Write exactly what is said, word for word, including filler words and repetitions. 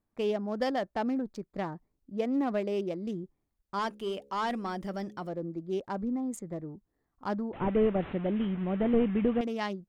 ಆಕೆಯ ಮೊದಲ ತಮಿಳು ಚಿತ್ರ ಎನ್ನವಳೇಯಲ್ಲಿ ಆಕೆ ಆರ್ ಮಾಧವನ್ ಅವರೊಂದಿಗೆ ಅಭಿನಯಿಸಿದರು, ಅದು ಅದೇ ವರ್ಷದಲ್ಲಿ ಮೊದಲೇ ಬಿಡುಗಡೆಯಾಯಿತು.